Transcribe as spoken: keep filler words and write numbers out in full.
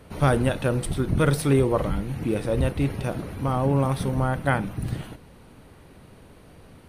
banyak dan berseliweran biasanya tidak mau langsung makan.